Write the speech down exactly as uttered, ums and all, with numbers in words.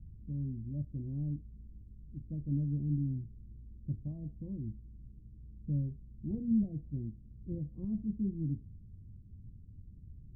stories left and right. It's like a never-ending supply of stories. So, what do you guys think? If officers would